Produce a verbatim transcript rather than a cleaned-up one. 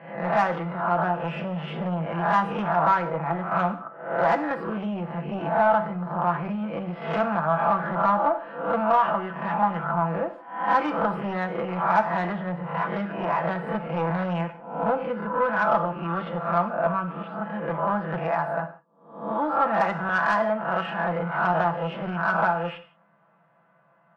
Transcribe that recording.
علاج انتخابات عشرين عشرين اللي فيها بايدن عن ترامب، وأن مسؤوليته في إثارة المتظاهرين اللي تجمعوا حول خطابه ثم راحوا يقتحمون الكونغرس. هذه التوصيات اللي رفعتها لجنة التحقيق في أحداث ستة يناير ممكن تكون عقبة في وجه ترامب أمام فرصته للفوز بالرئاسة، خصوصا بعد ما أعلن ترشح الانتخابات عشرين أربعة وعشرين.